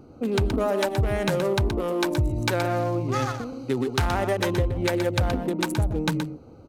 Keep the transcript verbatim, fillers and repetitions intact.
You call your friend, oh, oh, sister, oh, yeah. They will hide and then they hear your back, they be stabbing you.